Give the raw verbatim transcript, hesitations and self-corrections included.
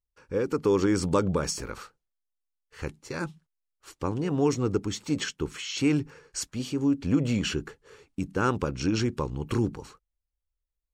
Это тоже из блокбастеров. Хотя вполне можно допустить, что в щель спихивают людишек, и там под жижей полно трупов.